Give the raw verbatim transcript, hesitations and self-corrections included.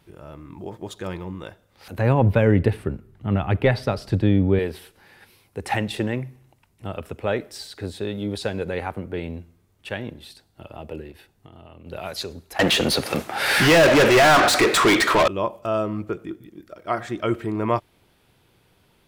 Um, what, what's going on there? They are very different, and I guess that's to do with the tensioning uh, of the plates, because uh, you were saying that they haven't been changed, uh, I believe, um, the actual tensions of them. Yeah, yeah, the amps get tweaked quite a lot, um, but actually opening them up